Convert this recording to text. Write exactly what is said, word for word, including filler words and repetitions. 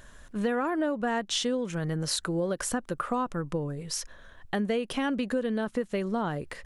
There are no bad children in the school except the Cropper boys, and they can be good enough if they like.